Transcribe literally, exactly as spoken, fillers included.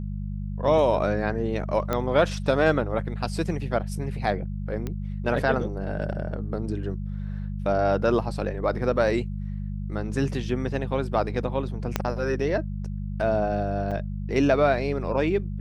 اه يعني هو هو ما اتغيرش تماما، ولكن حسيت ان في فرق، حسيت ان في حاجه فاهمني، ان انا اكيد. فعلا آه، بنزل جيم. فده اللي حصل يعني. بعد كده بقى ايه، ما نزلت الجيم تاني خالص بعد كده خالص من تالتة اعدادي ديت. آه الا بقى ايه من قريب